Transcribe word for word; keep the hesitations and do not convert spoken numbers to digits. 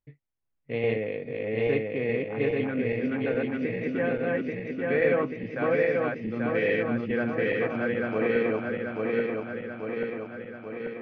Eh, sé que, que hay una licenciada y pero quizás donde uno quiera hacer, hacer, hacer, hacer, hacer, hacer, hacer, hacer,